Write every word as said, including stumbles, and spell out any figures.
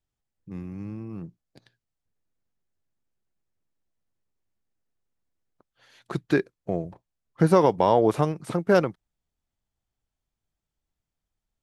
음, 그때, 어, 회사가 망하고 상, 상폐하는,